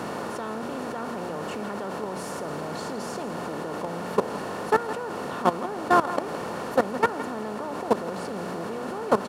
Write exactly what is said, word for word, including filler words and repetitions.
章，第四章很有趣，它叫做什么是幸福的工作。所以他就讨论到，哎，怎样才能够获得幸福？比如说，有